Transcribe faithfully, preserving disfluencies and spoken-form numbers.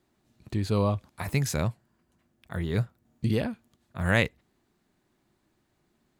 do so well. I think so. Are you? Yeah. All right.